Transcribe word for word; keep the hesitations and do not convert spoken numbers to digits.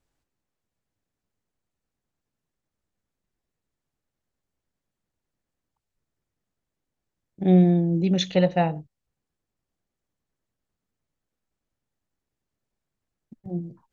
امم دي مشكلة فعلا. مم.